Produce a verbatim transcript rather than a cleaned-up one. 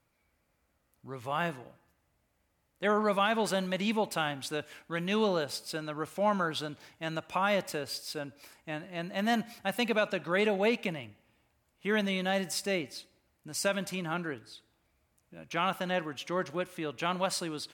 Revival. There were revivals in medieval times, the renewalists and the reformers and, and the pietists. And, and, and, and then I think about the Great Awakening here in the United States in the seventeen hundreds. Jonathan Edwards, George Whitefield, John Wesley was